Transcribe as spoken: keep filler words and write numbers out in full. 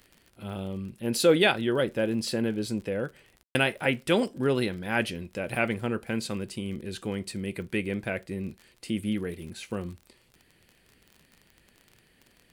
Um, and so, yeah, you're right. That incentive isn't there. And I, I don't really imagine that having Hunter Pence on the team is going to make a big impact in T V ratings from